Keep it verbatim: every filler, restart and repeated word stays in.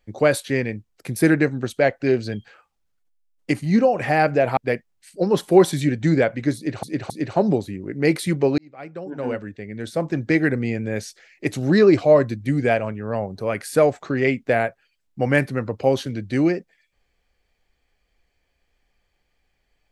and question and consider different perspectives. And if you don't have that, that almost forces you to do that because it, it, it humbles you. It makes you believe I don't know everything and there's something bigger to me in this. It's really hard to do that on your own, to like self-create that momentum and propulsion to do it.